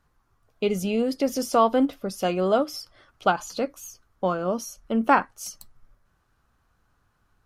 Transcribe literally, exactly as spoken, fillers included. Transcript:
It is used as a solvent for cellulose, plastics, oils, and fats.